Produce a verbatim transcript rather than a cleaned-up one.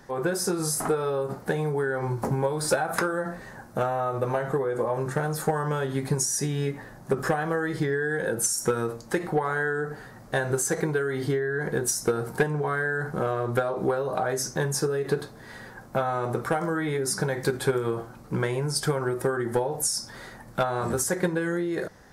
Well, this is the thing we're most after, uh, the microwave oven transformer. You can see the primary here, it's the thick wire, and the secondary here, it's the thin wire, uh, well, well ice insulated. Uh, the primary is connected to mains, two hundred thirty volts. Uh, the secondary